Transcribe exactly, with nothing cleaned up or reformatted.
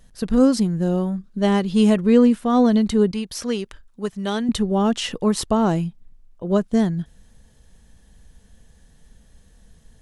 Supposing, though, that he had really fallen into a deep sleep, with none to watch or spy, what then?